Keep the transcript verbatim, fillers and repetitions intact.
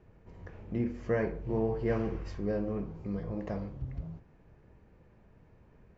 Deep Fried Ngoh Hiang is well known in my hometown